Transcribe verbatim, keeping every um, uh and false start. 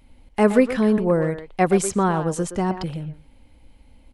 Every kind word, every smile was a stab to him.